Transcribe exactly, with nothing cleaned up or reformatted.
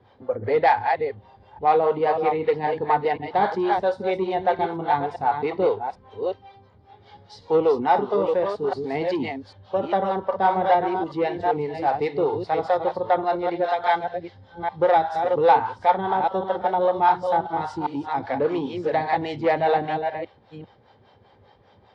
Berbeda Adib. Walau diakhiri dengan kematian Itachi, Sasuke dinyatakan menang saat itu. sepuluh. Naruto versus Neji. Pertarungan pertama dari ujian Chunin saat itu. Salah satu pertarungannya dikatakan berat sebelah karena Naruto terkenal lemah saat masih di akademi, sedangkan Neji adalah